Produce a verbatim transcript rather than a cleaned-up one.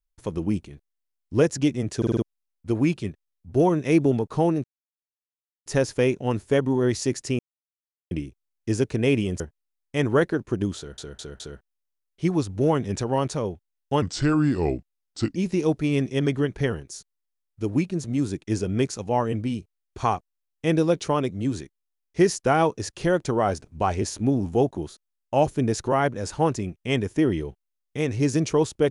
for The Weeknd. Let's get into The Weeknd. Born Abel McConan Tesfaye on February sixteenth, is a Canadian and record producer. He was born in Toronto, Ontario, to Ethiopian immigrant parents. The Weeknd's music is a mix of R and B, pop, and electronic music. His style is characterized by his smooth vocals, often described as haunting and ethereal, and his introspective